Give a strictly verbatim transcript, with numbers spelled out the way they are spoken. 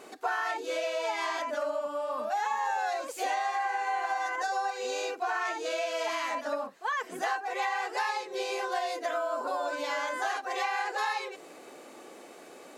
Поеду, ой, сяду и поеду. Запрягай, милый друг, я запрягай.